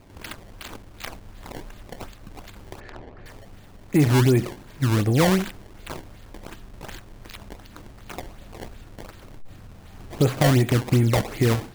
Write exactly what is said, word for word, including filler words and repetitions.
If you do it the other way, first time you get me back here